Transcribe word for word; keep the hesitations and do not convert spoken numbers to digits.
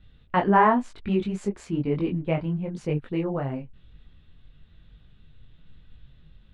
At last Beauty succeeded in getting him safely away.